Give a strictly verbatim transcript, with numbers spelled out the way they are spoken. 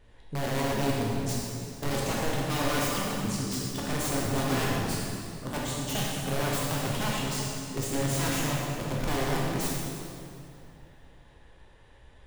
is the insertion of the pole length.